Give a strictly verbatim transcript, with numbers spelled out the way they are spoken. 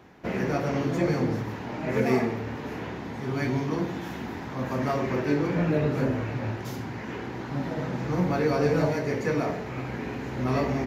అయితే అతని నుంచి మేము ఒకటి ఇరవై గుండ్లు పద్నాలుగు పద్దెలు మరియు అదేవిధంగా చర్చల నలభై